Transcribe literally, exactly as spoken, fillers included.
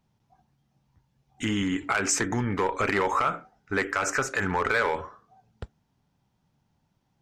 y al segundo Rioja le cascas el morreo.